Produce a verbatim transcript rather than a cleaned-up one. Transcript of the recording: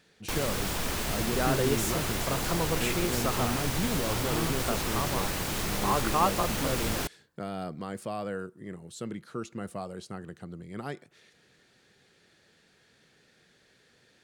या रईस प्रथम वर्षे सह आघातात्मकेन. Uh, my father, you know, somebody cursed my father, it's not going to come to me. And I,